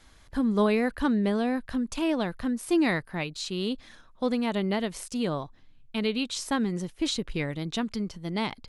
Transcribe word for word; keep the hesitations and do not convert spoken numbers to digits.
"Come lawyer, come miller, come tailor, come singer," cried she, holding out a net of steel, and at each summons a fish appeared and jumped into the net.